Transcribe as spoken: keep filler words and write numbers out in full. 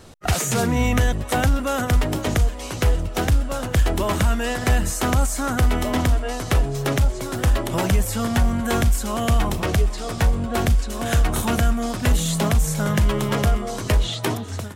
از صمیم قلبم با همه احساسم پای تو موندم تا خودمو بشناسم.